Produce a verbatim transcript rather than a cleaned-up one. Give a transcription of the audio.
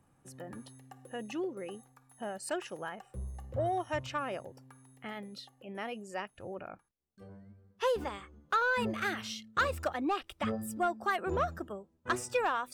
husband, her jewelry, her social life, or her child, and in that exact order. Hey there, I'm Ash. I've got a neck that's, well, quite remarkable. Us giraffes